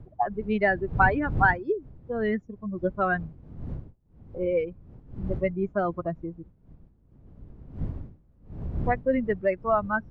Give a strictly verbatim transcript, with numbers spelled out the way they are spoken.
Mira, de país a país, esto debe ser cuando ya estaban eh, independizados, por así decirlo. ¿Qué actor interpretó a Max